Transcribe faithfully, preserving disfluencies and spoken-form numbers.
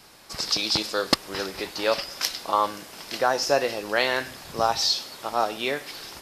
G G for a really good deal. Um, the guy said it had ran last uh, year.